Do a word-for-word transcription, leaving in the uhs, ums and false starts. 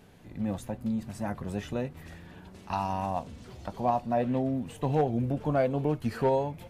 my ostatní jsme se nějak rozešli a taková najednou z toho humbuku najednou bylo ticho